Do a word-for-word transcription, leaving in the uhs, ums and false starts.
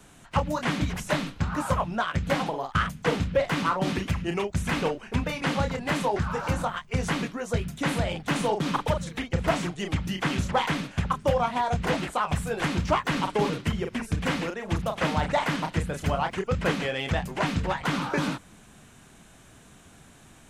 I wouldn't be the same, cause I'm not a gambler. I don't bet, I don't be in no casino. And baby, playing Nizzo, the is I is the grizzly, kiss ain't gizzo. I thought you'd be impressed and give me devious rap. I thought I had a book inside my sinister trap. I thought it'd be a piece of cake, but it was nothing like that. I guess that's what I give a thinking, ain't that right, black?